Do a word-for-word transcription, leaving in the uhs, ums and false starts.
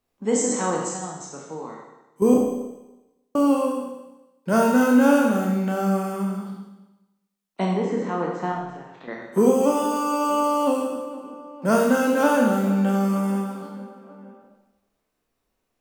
This is how it sounds before. Ooh, ooh, na na na na na. And this is how it sounds after. Ooh, na na na na na.